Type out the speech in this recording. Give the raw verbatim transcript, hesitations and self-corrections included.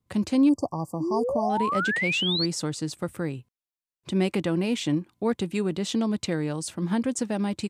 continue to offer high-quality educational resources for free. To make a donation or to view additional materials from hundreds of M I T